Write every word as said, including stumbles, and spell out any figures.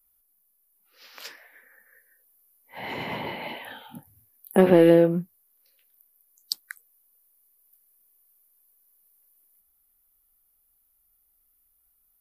אבל